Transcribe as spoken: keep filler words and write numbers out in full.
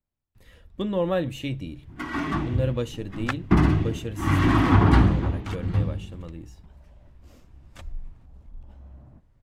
Bu normal bir şey değil. Bunları başarı değil, başarısızlık olarak görmeye başlamalıyız.